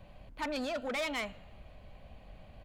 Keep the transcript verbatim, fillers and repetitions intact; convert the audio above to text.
ทำอย่างนี้กับกูได้ยังไง